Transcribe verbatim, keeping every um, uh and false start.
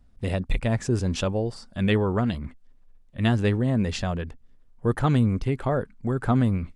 They had pickaxes and shovels, and they were running. And as they ran, they shouted, "We're coming! Take heart! We're coming!"